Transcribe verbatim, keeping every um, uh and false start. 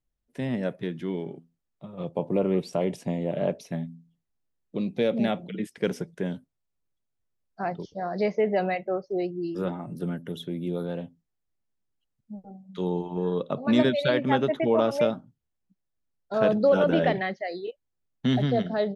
हैं या फिर जो पॉपुलर वेबसाइट्स हैं या एप्स हैं उन पे अपने आप को हम्म। लिस्ट कर सकते हैं। तो अच्छा, जैसे जोमेटो, स्विगी। हाँ, जोमेटो स्विगी वगैरह। हम्म। तो तो अपनी मतलब मेरे वेबसाइट में हिसाब तो से फिर तो थोड़ा सा हमें अ, खर्च दोनों ज़्यादा भी आएगा। करना चाहिए। हम्म हम्म अच्छा, हम्म। खर्च